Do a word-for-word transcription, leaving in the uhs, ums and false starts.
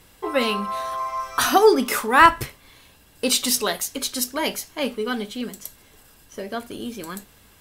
Moving. Holy crap! It's just legs. It's just legs. Hey, we got an achievement. So we got the easy one.